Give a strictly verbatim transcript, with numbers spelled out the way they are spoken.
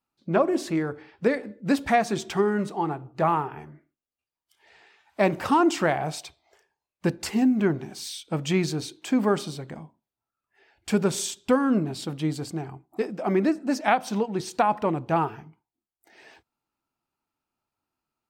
Notice here, there, this passage turns on a dime and contrast the tenderness of Jesus two verses ago to the sternness of Jesus now. I mean, this, this absolutely stopped on a dime.